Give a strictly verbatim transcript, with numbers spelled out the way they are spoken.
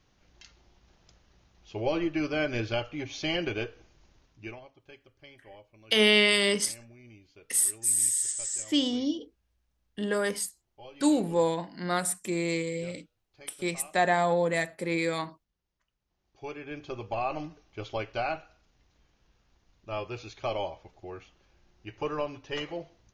So all you do then is after you've sanded it, you don't have to take the paint off unless eh, you damn weenies that really need to cut down. Sí, lo estuvo más que, que estar ahora, creo. Put it into the bottom, just like that. Now this is cut off, of course. You put it on the table,